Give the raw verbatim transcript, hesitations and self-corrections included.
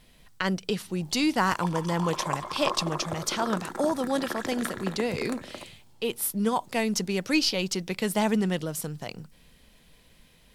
And if we do that, and when then we're trying to pitch and we're trying to tell them about all the wonderful things that we do, it's not going to be appreciated because they're in the middle of something.